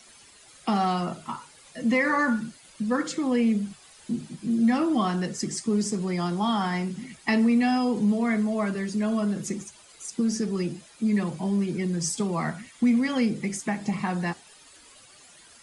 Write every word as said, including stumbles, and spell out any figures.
uh, there are virtually no one that's exclusively online, and we know more and more there's no one that's ex exclusively, you know, only in the store. We really expect to have that